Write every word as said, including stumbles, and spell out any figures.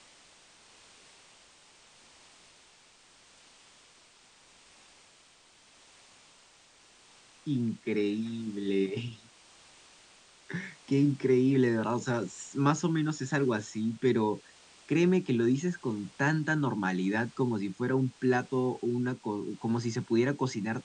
Increíble. Qué increíble, de verdad. O sea, s- más o menos es algo así, pero créeme que lo dices con tanta normalidad como si fuera un plato o una co- como si se pudiera cocinar